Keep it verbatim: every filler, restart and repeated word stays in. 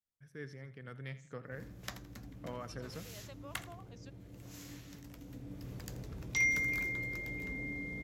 ¿Te decían que no tenías que correr o hacer eso? Sí, hace poco, eso